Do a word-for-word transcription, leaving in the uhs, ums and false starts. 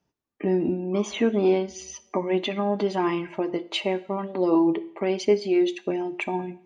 Messier's original design for the chevron load brace used well-drawn.